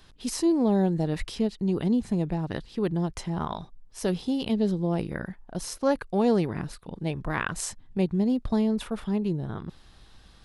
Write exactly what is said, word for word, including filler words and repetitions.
He soon learned that if Kit knew anything about it, he would not tell. So he and his lawyer, a slick, oily rascal named Brass, made many plans for finding them.